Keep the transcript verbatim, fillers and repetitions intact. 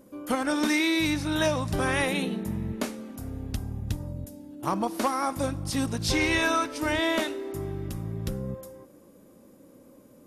Pernilee's little thing. I'm a father to the children.